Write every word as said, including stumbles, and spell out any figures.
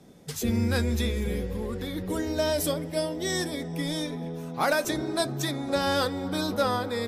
சின்னஞ்சிறு கூட்டுக்குள்ள சொர்க்கம் இருக்கு அட சின்ன சின்ன அன்பில் தானே